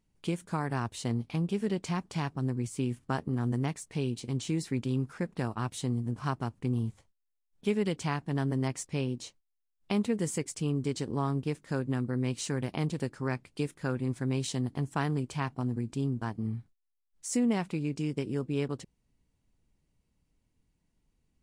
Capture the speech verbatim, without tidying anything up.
gift card option and give it a tap tap on the receive button on the next page and choose redeem crypto option in the pop-up beneath. Give it a tap and on the next page, enter the sixteen digit long gift code number. Make sure to enter the correct gift code information and finally tap on the redeem button. Soon after you do that, you'll be able to